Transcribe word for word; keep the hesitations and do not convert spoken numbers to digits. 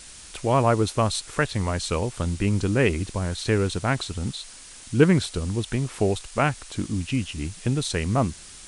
While I was thus fretting myself and being delayed by a series of accidents, Livingstone was being forced back to Ujiji in the same month.